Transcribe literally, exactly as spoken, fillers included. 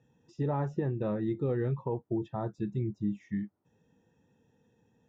希拉县的一个人口普查指定地区。